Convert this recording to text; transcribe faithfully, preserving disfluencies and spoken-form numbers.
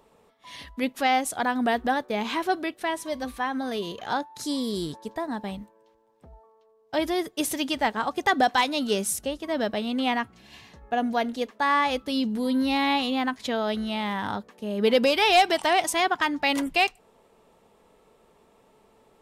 Breakfast, orang barat banget ya. Have a breakfast with the family. Oke, okay. Kita ngapain? Oh itu istri kita kah? Oh kita bapaknya guys. Kayak kita bapaknya, ini anak perempuan kita, itu ibunya, ini anak cowoknya. Oke, okay. Beda-beda ya. B T W saya makan pancake